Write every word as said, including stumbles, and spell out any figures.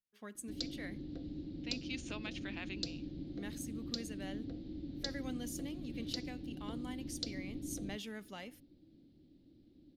Forts in the future. Thank you so much for having me. Merci beaucoup, Isabelle. For everyone listening, you can check out the online experience, Measure of Life,